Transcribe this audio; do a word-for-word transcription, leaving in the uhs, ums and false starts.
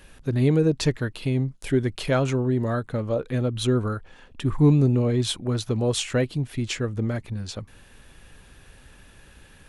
The name of the ticker came through the casual remark of a, an observer to whom the noise was the most striking feature of the mechanism.